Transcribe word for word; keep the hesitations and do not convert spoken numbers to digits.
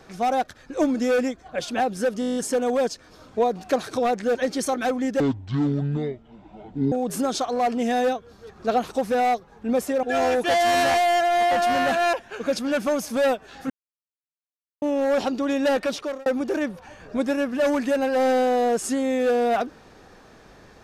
الفريق الام ديالي عشت معاه بزاف ديال السنوات وكنحققوا هذا الانتصار مع الوليدات ديالنا ودزنا ان شاء الله للنهايه اللي غنحققوا فيها المسيره وكنتمنى وكنتمنى وكنتمنى الفوز في والحمد لله. كنشكر المدرب المدرب الاول ديالنا السي